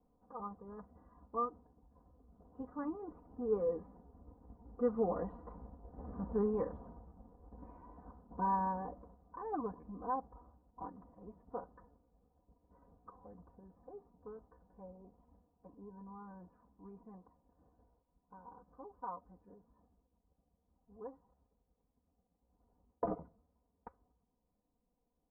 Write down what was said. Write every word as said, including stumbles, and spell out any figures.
Father. Well, he claims he is divorced for three years. But I looked him up on Facebook. According to his Facebook page, and even one of his recent uh, profile pictures with